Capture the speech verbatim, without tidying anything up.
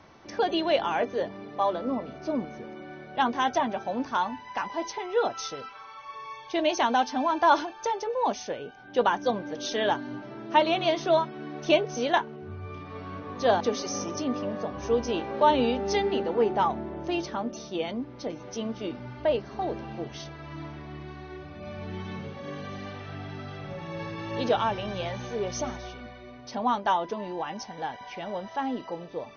特地为儿子包了糯米粽子，让他蘸着红糖赶快趁热吃。却没想到陈望道蘸着墨水就把粽子吃了，还连连说甜极了。这就是习近平总书记关于真理的味道非常甜这一金句背后的故事。一九二零年四月下旬，陈望道终于完成了全文翻译工作。